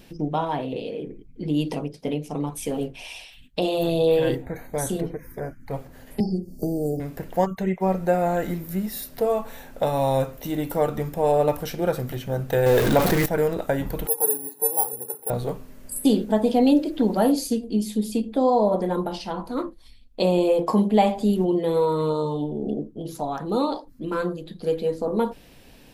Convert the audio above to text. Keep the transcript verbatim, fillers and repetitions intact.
Cuba e lì trovi tutte le informazioni. Ok, E perfetto, sì. perfetto. Mhm. Uh, per quanto riguarda il visto, uh, ti ricordi un po' la procedura? Semplicemente la potevi fare on- hai potuto fare il visto online per caso? Sì, praticamente tu vai si- sul sito dell'ambasciata, e completi un, uh, un form, mandi tutte le tue informazioni